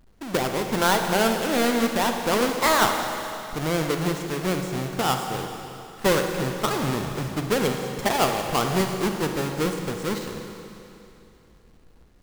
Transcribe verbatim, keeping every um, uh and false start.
Devil, can I come in without going out? Demanded Mister Vincent crossly, for confinement is beginning to tell upon his equable disposition.